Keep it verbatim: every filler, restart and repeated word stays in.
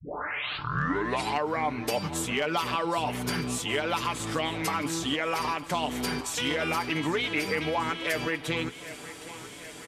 Sailor Rambo, sailor rough, sailor strong man, sailor tough, sailor him greedy, him want everything.